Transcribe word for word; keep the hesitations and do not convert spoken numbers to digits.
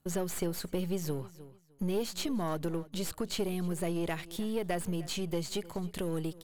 ao seu supervisor. Neste módulo, discutiremos a hierarquia das medidas de controle